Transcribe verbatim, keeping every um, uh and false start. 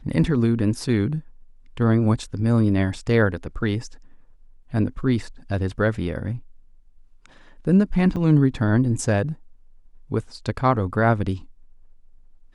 An interlude ensued, during which the millionaire stared at the priest, and the priest at his breviary. Then the pantaloon returned and said, with staccato gravity,